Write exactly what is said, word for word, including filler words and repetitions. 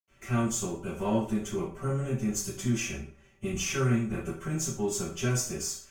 Council evolved into a permanent institution, ensuring that the principles of justice,